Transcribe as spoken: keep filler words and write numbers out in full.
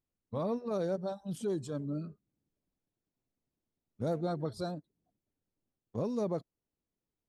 Vallahi ya ben onu söyleyeceğim ya. Ver ver bak sen. Vallahi bak